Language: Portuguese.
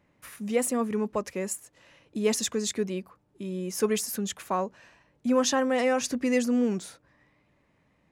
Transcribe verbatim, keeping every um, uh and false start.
viessem a ouvir o meu podcast e estas coisas que eu digo e sobre estes assuntos que falo, iam achar a maior estupidez do mundo.